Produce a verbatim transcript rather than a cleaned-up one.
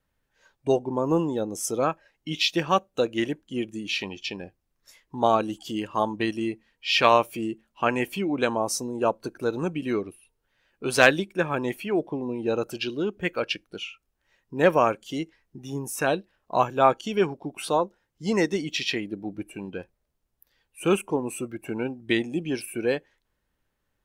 Dogmanın yanı sıra içtihat da gelip girdi işin içine. Maliki, Hanbeli, Şafii, Hanefi ulemasının yaptıklarını biliyoruz. Özellikle Hanefi okulunun yaratıcılığı pek açıktır. Ne var ki dinsel, ahlaki ve hukuksal yine de iç içeydi bu bütünde. Söz konusu bütünün belli bir süre